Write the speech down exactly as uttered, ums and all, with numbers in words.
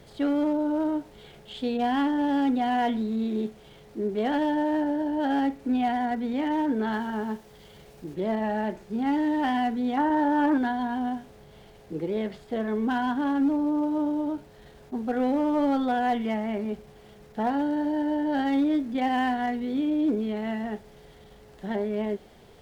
Все шияняли бятня бьяна, бятня бьяна, гребстерману бролаляй, тая дявиня, тая